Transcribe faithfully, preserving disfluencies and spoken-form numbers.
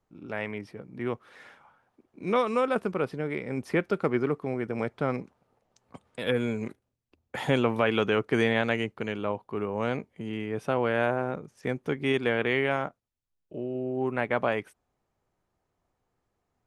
la emisión. Digo, no, no las temporadas, sino que en ciertos capítulos como que te muestran el, los bailoteos que tiene Anakin con el lado oscuro, weón. Y esa weá siento que le agrega una capa extra.